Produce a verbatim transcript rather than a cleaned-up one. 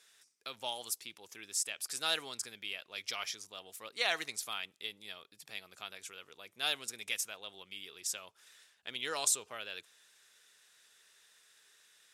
evolves people through the steps, because not everyone's going to be at like Josh's level for yeah everything's fine, and you know depending on the context or whatever, like not everyone's going to get to that level immediately. So I mean you're also a part of that.